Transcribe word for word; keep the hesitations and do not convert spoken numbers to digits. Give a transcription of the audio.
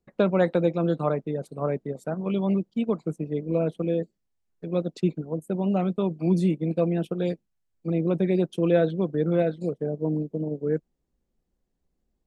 একটার পর একটা দেখলাম যে ধরাইতেই আছে ধরাইতেই আছে। আমি বলি, বন্ধু কি করতেছিস এগুলো আসলে? এগুলো তো ঠিক না। বলছে, বন্ধু আমি তো বুঝি, কিন্তু আমি আসলে মানে এগুলো থেকে যে চলে আসবো, বের হয়ে আসবো, সেরকম কোনো ওয়ে